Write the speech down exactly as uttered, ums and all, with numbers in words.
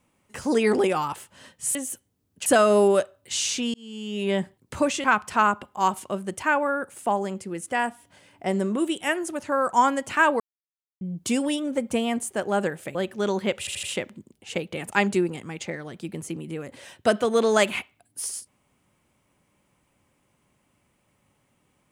clearly off. So she pushes Chop Top off of the tower, falling to his death. And the movie ends with her on the tower doing the dance that Leatherface, like little hip sh- sh- shake dance. I'm doing it in my chair, like you can see me do it. But the little like...